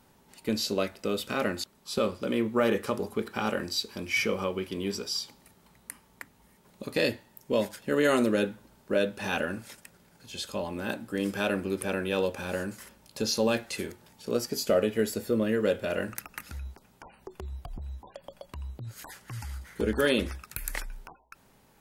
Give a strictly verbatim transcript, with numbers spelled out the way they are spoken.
you can select those patterns. So let me write a couple of quick patterns and show how we can use this. Okay, well, here we are on the red, red pattern. Let's just call them that. Green pattern, blue pattern, yellow pattern to select to. So let's get started. Here's the familiar red pattern. Go to green.